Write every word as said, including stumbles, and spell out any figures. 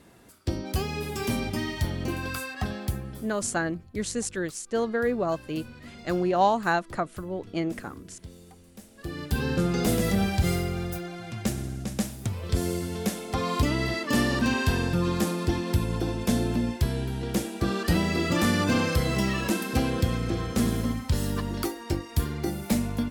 No, son, your sister is still very wealthy, and we all have comfortable incomes.